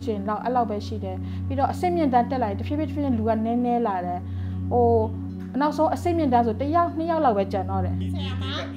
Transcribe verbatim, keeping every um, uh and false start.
ရှင်လောက်အဲ့လောက်ပဲရှိတယ်ပြီးတော့အစိတ်မြင့်တန်းတက်လာရင်တစ်ဖြည်းဖြည်းတစ်ဖြည်းလူကနည်းနည်းလာတယ်ဟိုနောက်ဆုံးအစိတ်မြင့်တန်းဆိုတစ်ယောက်နှစ်ယောက်လောက်ပဲကျန်တော့တယ်